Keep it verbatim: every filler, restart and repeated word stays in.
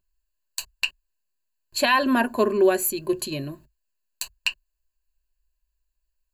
Chal mar kor lwasi gotieno